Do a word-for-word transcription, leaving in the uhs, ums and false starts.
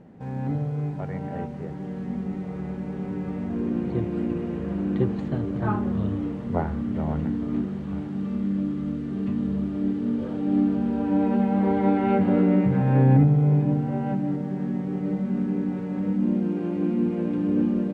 paring ai chụp chụp sao sao và rồi